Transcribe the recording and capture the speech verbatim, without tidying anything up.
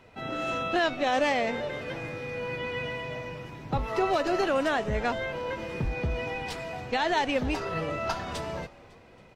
प्यारा है। अब चुप हो जाओ, मुझे रोना आ जाएगा। याद आ रही है अम्मी।